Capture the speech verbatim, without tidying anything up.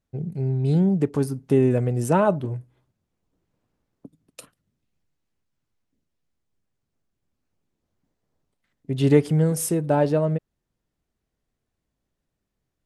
Em em mim, depois de ter amenizado? Eu diria que minha ansiedade, ela